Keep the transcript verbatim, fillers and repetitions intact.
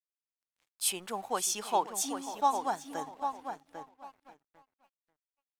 群众获悉后惊慌万分。